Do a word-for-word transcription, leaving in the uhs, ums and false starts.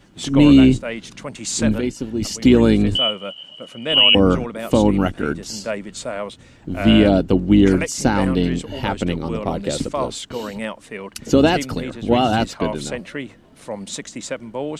me invasively stealing over, but from then on, our phone records David Sales, uh, via the weird sounding happening on the podcast of this. So that's clear. Well, that's good to know. From sixty-seven balls.